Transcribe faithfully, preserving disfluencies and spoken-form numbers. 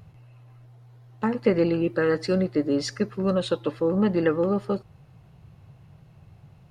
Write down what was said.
Parte delle riparazioni tedesche furono sotto forma di lavoro forzoso.